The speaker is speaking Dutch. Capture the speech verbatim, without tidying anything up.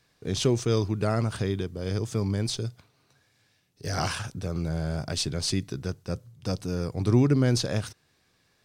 in zoveel hoedanigheden bij heel veel mensen. Ja, dan uh, als je dan ziet, dat, dat, dat uh, ontroerde mensen echt.